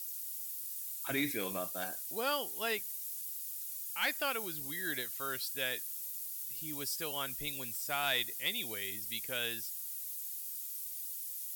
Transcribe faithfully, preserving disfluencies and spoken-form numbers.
How do you feel about that? Well, like, I thought it was weird at first that he was still on Penguin's side anyways, because